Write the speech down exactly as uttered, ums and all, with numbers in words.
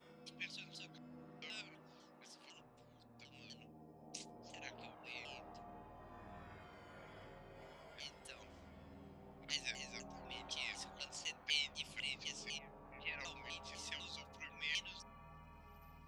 penso che so questo film será correto. Então, mas é exatamente isso. Quando você tem diferente assim, geralmente você usa por menos